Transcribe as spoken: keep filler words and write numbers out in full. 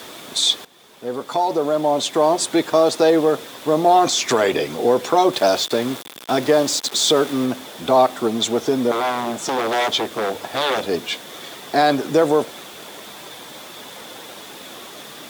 They were called the Remonstrants because they were remonstrating or protesting against certain doctrines within their own theological heritage. And there were